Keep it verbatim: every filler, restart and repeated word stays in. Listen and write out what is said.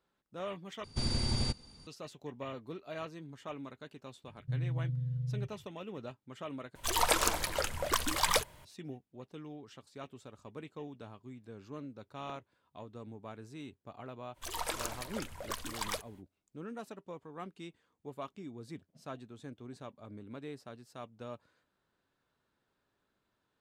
د مشال تاسو قربا ګل ایازم مشال مرکه کې تاسو ته هرکلی وایم. څنګه تاسو ته معلومه ده مشال مرکه سیمو وتلو شخصیاتو سره خبرې کوو د هغوی د ژوند د کار او د مبارزې په اړه به د هغوی رښتینونه اورو. نو نن سره په پروګرام کې وفاقي وزیر ساجد حسین توري صاحب ملمه دی. ساجد صاحب د